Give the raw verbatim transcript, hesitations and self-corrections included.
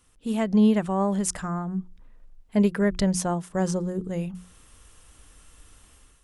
He had need of all his calm, and he gripped himself resolutely.